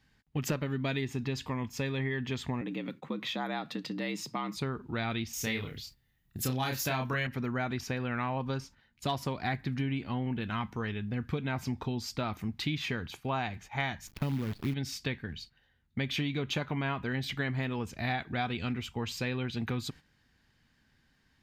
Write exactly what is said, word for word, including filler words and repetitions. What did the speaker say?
What's up, everybody? It's a Disgruntled Sailor here. Just wanted to give a quick shout out to today's sponsor, Rowdy Sailors. It's a lifestyle brand for the Rowdy Sailor and all of us. It's also active duty owned and operated. They're putting out some cool stuff from t-shirts, flags, hats, tumblers, even stickers. Make sure you go check them out. Their Instagram handle is at rowdy underscore sailors and go support